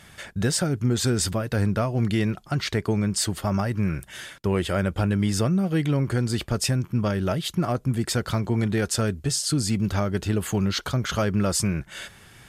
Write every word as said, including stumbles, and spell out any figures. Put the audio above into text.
Deshalb müsse es weiterhin darum gehen, Ansteckungen zu vermeiden. Durch eine Pandemie-Sonderregelung können sich Patienten bei leichten Atemwegserkrankungen derzeit bis zu sieben Tage telefonisch krankschreiben lassen.